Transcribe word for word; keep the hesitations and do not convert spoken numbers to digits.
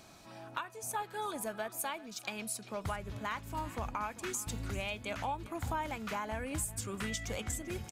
Artist Circle is a website which aims to provide a platform for artists to create their own profile and galleries through which to exhibit